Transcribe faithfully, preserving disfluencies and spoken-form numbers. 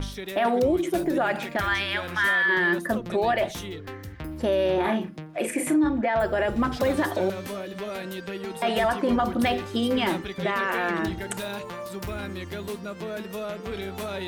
É o último episódio, que ela é uma cantora que é... Ai, esqueci o nome dela agora, alguma coisa... Aí ela tem uma bonequinha da...